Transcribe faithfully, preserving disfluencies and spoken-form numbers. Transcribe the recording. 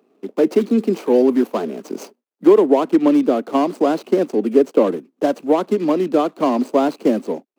by taking control of your finances. Go to rocketmoney dot com slash cancel to get started. That's rocketmoney dot com slash cancel.